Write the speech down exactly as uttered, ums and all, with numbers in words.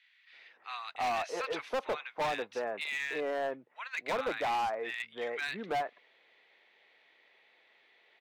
Uh, uh, it's, it, such, it's a such a fun event. event. And, and one of the guys, one of the guys that, that you met...